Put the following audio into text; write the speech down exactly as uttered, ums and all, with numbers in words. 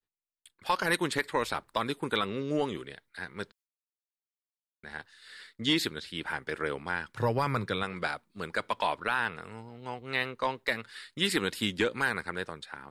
เพราะการที่คุณเช็คโทรศัพท์ตอนที่คุณกำลังง่วงอยู่เนี่ยนะฮะเมื่อนะฮะยี่สิบนาทีผ่านไปเร็วมากเพราะว่ามันกำลังแบบเหมือนกับประกอบร่างงองแงงกองแกงยี่สิบนาทีเยอะมากนะครับในตอนเช้า